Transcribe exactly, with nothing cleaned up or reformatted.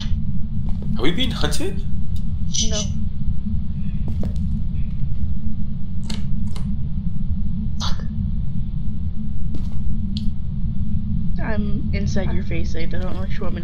Have we been hunted? No. Fuck. I'm inside your face, I don't know what you want me to